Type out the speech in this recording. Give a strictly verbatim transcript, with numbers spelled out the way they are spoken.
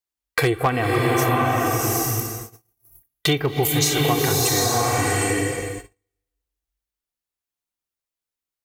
可以关两个部分。第一个部分是观感觉，